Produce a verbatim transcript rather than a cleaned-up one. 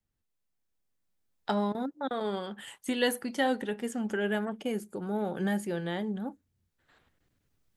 Oh, sí lo he escuchado, creo que es un programa que es como nacional, ¿no?